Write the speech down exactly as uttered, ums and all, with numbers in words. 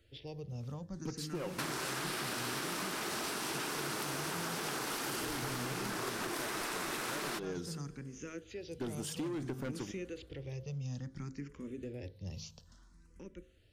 Slobodna Evropa da se still. Is, organizacija za does the Steelers defensive da sprovede mjere protiv kovid devetnaest. Opet